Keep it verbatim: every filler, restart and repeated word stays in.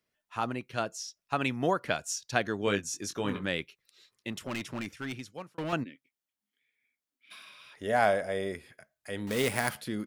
how many cuts, how many more cuts Tiger Woods is going to make in twenty twenty-three. He's one for one, Nick. Yeah, I I may have to